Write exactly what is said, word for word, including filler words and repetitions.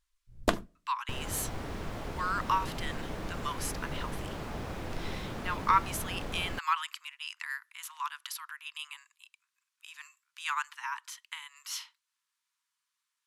bodies were often the most unhealthy. Now, obviously, in the modeling community, there is a lot of disordered eating and even beyond that, and